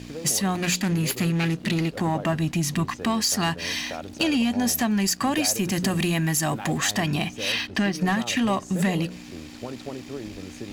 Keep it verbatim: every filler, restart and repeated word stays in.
sve ono što niste imali priliku obaviti zbog posla ili jednostavno iskoristite to vrijeme za opuštanje. To je značilo veliko